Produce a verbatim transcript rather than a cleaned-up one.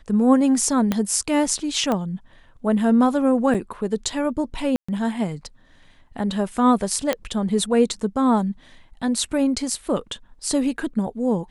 The morning sun had scarcely shone when her mother awoke with a terrible pain in her head, and her father slipped on his way to the barn and sprained his foot so he could not walk.